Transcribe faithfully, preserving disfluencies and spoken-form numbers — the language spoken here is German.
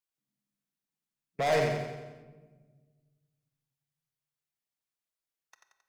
Nein.